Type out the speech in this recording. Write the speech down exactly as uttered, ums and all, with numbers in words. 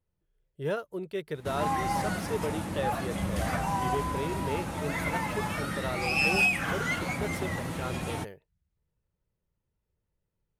यह उनके किरदार की सबसे बड़ी कैफ़ियत है, कि वे प्रेम में इन अनक्षित अंतरालों को, बड़ी शिद्दत से पहचानते हैं